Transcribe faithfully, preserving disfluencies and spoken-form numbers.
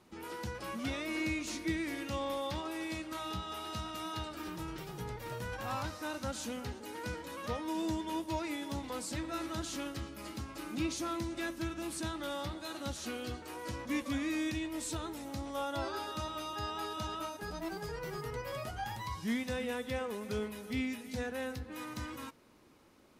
Yeşgül oyna, ah kardeşim, kolunu boynuma sev kardeşim. Nişan getirdim sana kardeşim, bütün insanlara. Dünyaya geldim bir kere,